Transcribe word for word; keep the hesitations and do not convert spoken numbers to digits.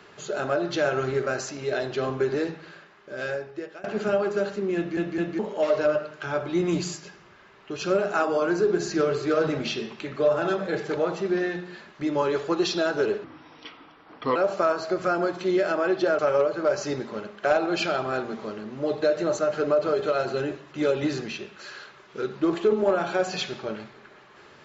عمل جراحی وسیعی انجام بده، دقت بفرمایید وقتی میاد بیاد بیاد بیاد آدم قبلی نیست، دچار عوارض بسیار زیادی میشه که گاهن هم ارتباطی به بیماری خودش نداره. طرف فرض بفرمایید که یه عمل جراحی فقرات وسیع میکنه، قلبش رو عمل میکنه، مدتی مثلا خدمت آیت الازهری دیالیز میشه، دکتر مرخصش میکنه،